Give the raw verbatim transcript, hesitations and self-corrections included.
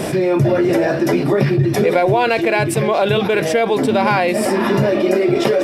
If I want, I could add some a little bit of treble to the highs.